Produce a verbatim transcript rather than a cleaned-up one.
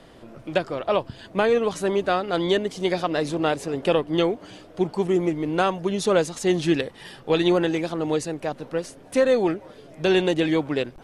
d'accord alors maa ngi doon wax tamit naan ñenn ci ñi nga xam ne ay journalistes lañ keroog ñëw pour couvrir mbir mi naam bu ñu solee sax seen gilet wala ñu wane li nga xam ne mooy seen carte presse terewul da leen a jël yóbbu leen.